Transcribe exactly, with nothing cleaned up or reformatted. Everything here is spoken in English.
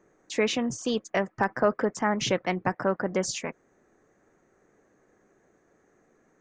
Administration seat of Pakokku Township and Pakokku District.